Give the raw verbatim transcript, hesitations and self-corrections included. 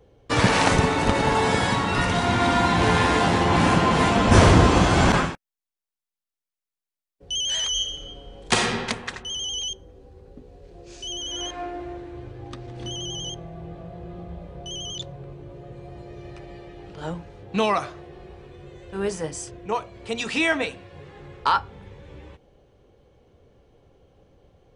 Hello? Nora! Who is this? Nora, can you hear me? Uh...